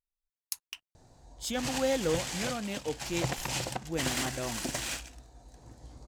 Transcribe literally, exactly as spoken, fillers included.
Chiemb welo nyoro ne oket gweno madongo